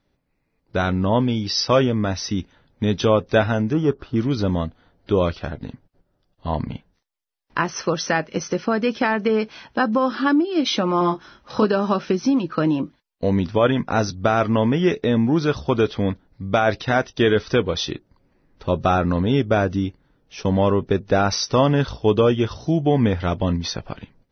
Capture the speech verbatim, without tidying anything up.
در نام عیسی مسیح نجات دهنده پیروزمان دعا کردیم. آمین. از فرصت استفاده کرده و با همه شما خداحافظی می کنیم. امیدواریم از برنامه امروز خودتون برکت گرفته باشید. تا برنامه بعدی شما رو به دستان خدای خوب و مهربان می سپاریم.